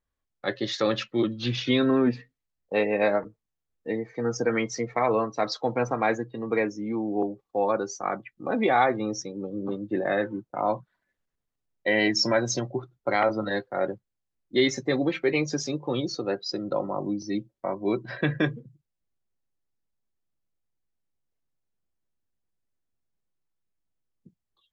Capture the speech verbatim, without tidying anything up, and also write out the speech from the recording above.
A questão, tipo, de finos, é, é, financeiramente sem falando, sabe? Se compensa mais aqui no Brasil ou fora, sabe? Tipo, uma viagem, assim, bem, bem de leve e tal. É isso mais, assim, a curto prazo, né, cara? E aí, você tem alguma experiência, assim, com isso, velho? Pra você me dar uma luz aí, por favor?